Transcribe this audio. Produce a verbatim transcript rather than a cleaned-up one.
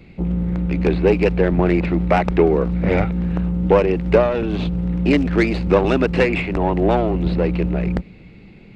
because they get their money through backdoor. Yeah. But it does increase the limitation on loans they can make.